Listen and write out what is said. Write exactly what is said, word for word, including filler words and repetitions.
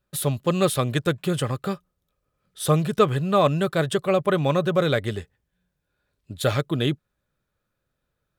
ସମ୍ପନ୍ନ ସଙ୍ଗୀତଜ୍ଞ ଜଣକ ସଙ୍ଗୀତ ଭିନ୍ନ ଅନ୍ୟ କାର୍ଯ୍ୟକଳାପରେ ମନ ଦେବାରେ ଲାଗିଲେ, ଯାହାକୁ ନେଇ